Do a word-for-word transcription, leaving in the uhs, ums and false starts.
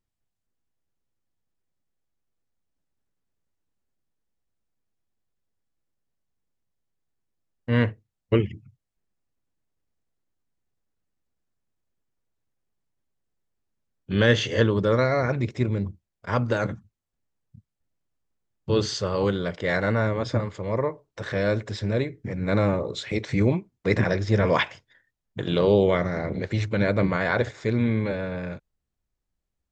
امم قول لي. ماشي، حلو ده، انا عندي كتير منهم. هبدأ انا. بص هقول لك، يعني انا مثلا في مره تخيلت سيناريو ان انا صحيت في يوم بقيت على جزيره لوحدي، اللي هو انا مفيش بني ادم معايا. عارف فيلم